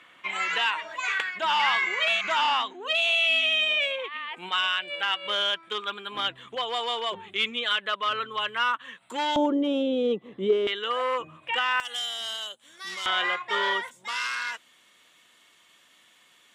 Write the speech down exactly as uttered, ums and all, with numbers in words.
Muda. Dong. Dong. Wih. Mantap betul teman-teman. Wow, wow, wow, wow. Ini ada balon warna kuning. Yellow color. Meletus.